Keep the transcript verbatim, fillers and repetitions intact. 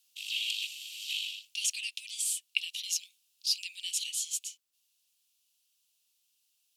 Parce que la police et la prison sont des menaces racistes.